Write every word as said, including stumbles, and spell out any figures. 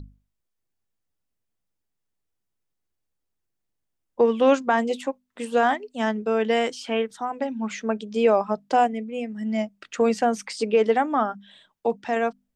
Olur, bence çok güzel. Yani böyle şey falan benim hoşuma gidiyor. Hatta ne bileyim hani çoğu insan sıkıcı gelir ama opera